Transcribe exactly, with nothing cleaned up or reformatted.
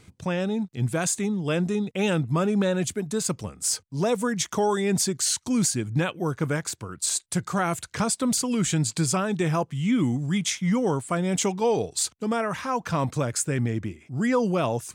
planning, investing, lending, and money management disciplines. Leverage Corient's exclusive network of experts to craft custom solutions designed to help you reach your financial goals, no matter how complex they may be. Real wealth